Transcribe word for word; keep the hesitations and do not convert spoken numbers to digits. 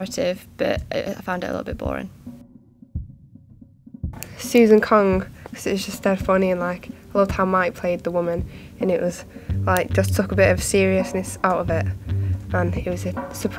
narrative, but I found it a little bit boring. Susan Kong, because it was just dead funny, and like I loved how Mike played the woman, and it was like just took a bit of seriousness out of it, and it was a surprise.